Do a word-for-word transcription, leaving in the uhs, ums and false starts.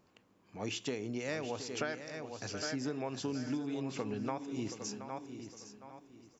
Moisture in the air was trapped as a seasoned monsoon blew in from the northeast.